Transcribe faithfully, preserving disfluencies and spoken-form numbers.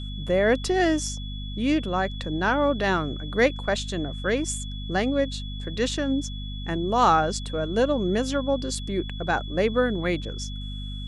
There it is. You'd like to narrow down a great question of race, language, traditions, and laws to a little miserable dispute about labor and wages.